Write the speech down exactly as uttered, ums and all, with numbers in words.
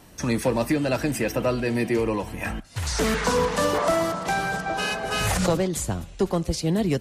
Una información de la Agencia Estatal de Meteorología. Cobelsa, tu concesionario